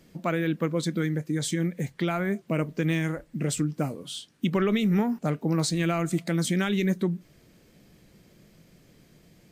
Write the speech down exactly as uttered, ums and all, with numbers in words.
Para el propósito de investigación es clave para obtener resultados. Y por lo mismo, tal como lo ha señalado el fiscal nacional, y en esto